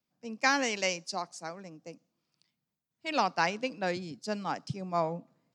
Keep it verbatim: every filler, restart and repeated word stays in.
並加利利作首領的。希羅底的女兒進來跳舞，